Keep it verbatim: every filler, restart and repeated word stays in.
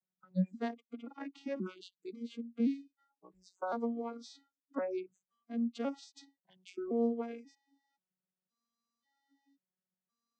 And if that I can't wish things should be what his father was, brave and just and true always.